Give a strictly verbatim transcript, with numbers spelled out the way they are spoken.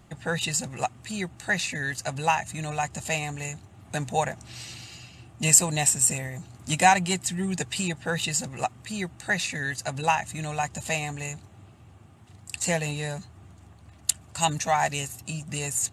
The pressures of peer pressures of life, you know, like the family, important. They're so necessary. You got to get through the peer pressures of peer pressures of life, you know, like the family telling you, come try this, eat this,